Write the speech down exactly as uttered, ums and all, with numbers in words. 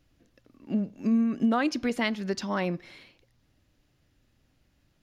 ninety percent of the time,